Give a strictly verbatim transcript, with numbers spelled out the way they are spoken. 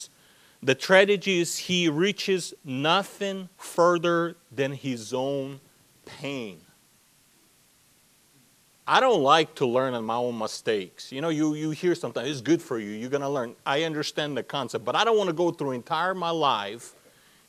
The tragedy is he reaches nothing further than his own pain. I don't like to learn on my own mistakes. You know, you, you hear sometimes, it's good for you, you're going to learn. I understand the concept, but I don't want to go through entire my life